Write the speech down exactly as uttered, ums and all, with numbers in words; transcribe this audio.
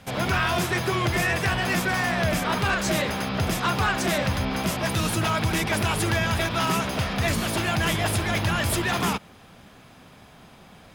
Vamos si tu vienes ya de desver. Apache, Apache. Ez duzu lagunik ez da zure agenda. Ez da zure nahi, ez zure aita, ez zure ama.